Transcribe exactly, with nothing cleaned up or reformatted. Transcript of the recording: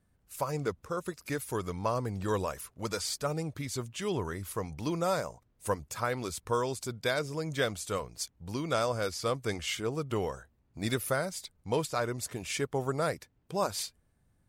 Find the perfect gift for the mom in your life with a stunning piece of jewelry from Blue Nile. From timeless pearls to dazzling gemstones, Blue Nile has something she'll adore. Need it fast? Most items can ship overnight. Plus,